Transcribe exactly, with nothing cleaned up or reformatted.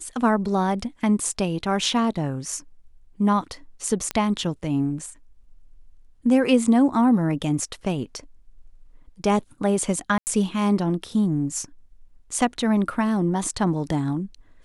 of our blood and state are shadows, not substantial things. There is no armor against fate. Death lays his icy hand on kings. Scepter and crown must tumble down,